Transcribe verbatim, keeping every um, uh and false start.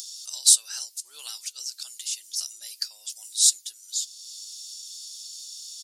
also help rule out other conditions that may cause one's symptoms.